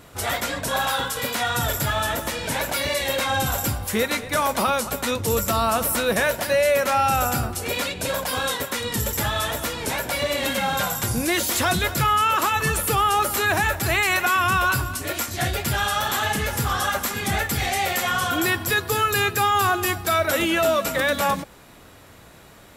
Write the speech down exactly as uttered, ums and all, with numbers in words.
फिर क्यों भक्त उदास है तेरा, निश्चल का हर श्वास है तेरा, नित्य गुण गान करइयो केला।